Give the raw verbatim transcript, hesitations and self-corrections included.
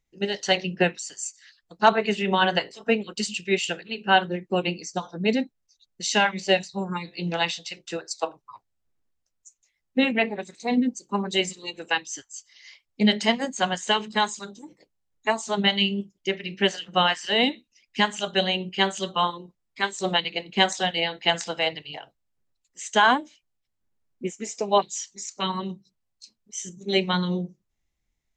minute-taking purposes. The public is reminded that copying or distribution of any part of the recording is not permitted. The show reserves all right in relationship to its copyright. Third, record of attendance, apologies and leave of absence. In attendance are myself, Councillor Cook, Councillor Manning, Deputy President via Zoom, Councillor Billing, Councillor Bong, Councillor Madigan, Councillor O'Neill, Councillor Vandermeer. The staff is Mister Watts, Miss Farm, Missus Billy Munham,